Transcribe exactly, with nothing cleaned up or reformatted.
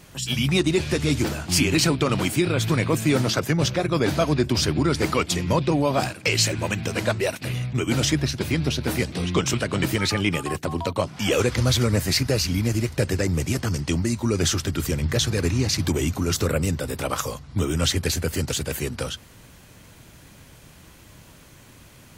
Línea Directa te ayuda. Si eres autónomo y cierras tu negocio, nos hacemos cargo del pago de tus seguros de coche, moto u hogar. Es el momento de cambiarte. nueve uno siete, setecientos, setecientos. Consulta condiciones en línea directa punto com. Y ahora que más lo necesitas, Línea Directa te da inmediatamente un vehículo de sustitución en caso de avería si tu vehículo es tu herramienta de trabajo. nueve uno siete, setecientos, setecientos.